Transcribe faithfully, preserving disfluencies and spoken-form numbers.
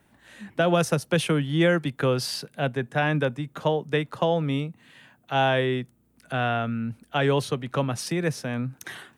That was a special year because at the time that they call they called me, I um, I also become a citizen